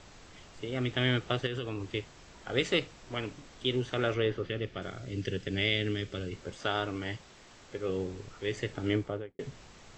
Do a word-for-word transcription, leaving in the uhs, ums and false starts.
Sí, a mí también me pasa eso, como que a veces, bueno, quiero usar las redes sociales para entretenerme, para dispersarme, pero a veces también pasa que